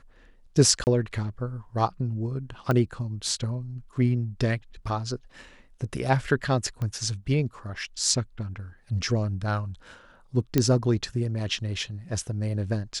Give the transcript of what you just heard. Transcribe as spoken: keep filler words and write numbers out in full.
discolored copper, rotten wood, honeycombed stone, green dank deposit that the after consequences of being crushed, sucked under, and drawn down looked as ugly to the imagination as the main event